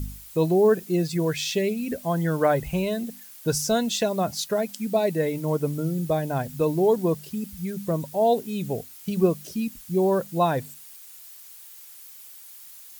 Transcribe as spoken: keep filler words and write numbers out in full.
The Lord is your shade on your right hand. The sun shall not strike you by day, nor the moon by night. The Lord will keep you from all evil. He will keep your life.